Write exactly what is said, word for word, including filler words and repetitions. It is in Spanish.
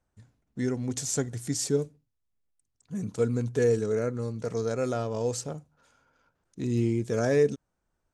Hubieron muchos sacrificios. Eventualmente lograron derrotar a la babosa y traer